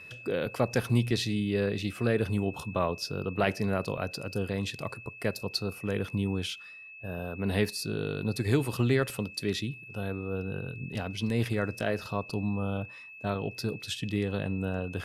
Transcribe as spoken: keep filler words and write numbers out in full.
Uh, qua techniek is hij, uh, is hij volledig nieuw opgebouwd. Uh, dat blijkt inderdaad al uit, uit de range, het accupakket wat uh, volledig nieuw is. Uh, men heeft uh, natuurlijk heel veel geleerd van de Twizy. Daar hebben we uh, ja, hebben ze negen jaar de tijd gehad om uh, daar op te, op te studeren en uh, de